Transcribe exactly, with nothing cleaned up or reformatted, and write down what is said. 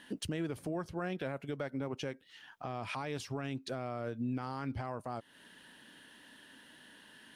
maybe the fourth ranked. I have to go back and double check. Uh, highest ranked uh, non-Power Five.